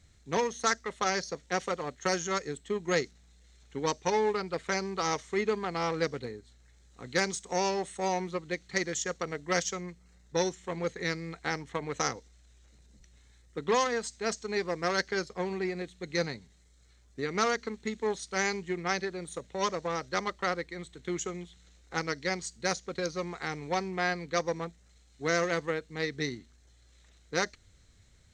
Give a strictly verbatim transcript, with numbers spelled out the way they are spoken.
No sacrifice of effort or treasure is too great to uphold and defend our freedom and our liberties against all forms of dictatorship and aggression, both from within and from without. The glorious destiny of America is only in its beginning. The American people stand united in support of our democratic institutions and against despotism and one-man government wherever it may be. There